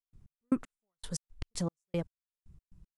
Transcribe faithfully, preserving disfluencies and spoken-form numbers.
brute force was pitilessly applied.